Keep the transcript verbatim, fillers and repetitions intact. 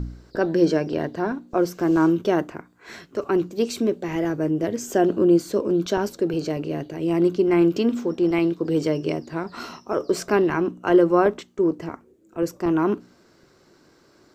कब भेजा गया था और उसका नाम क्या था? तो अंतरिक्ष में पहला बंदर सन उन्नीस सौ उनचास को भेजा गया था, यानी कि उन्नीस सौ उनचास को भेजा गया था और उसका नाम अल्बर्ट टू था और उसका नाम